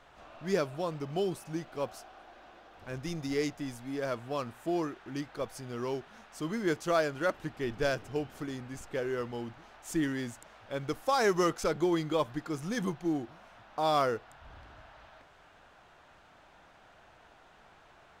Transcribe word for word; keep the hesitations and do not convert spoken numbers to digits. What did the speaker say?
we have won the most League Cups, and in the eighties we have won four League Cups in a row. So we will try and replicate that, hopefully, in this career mode series. And the fireworks are going off because Liverpool are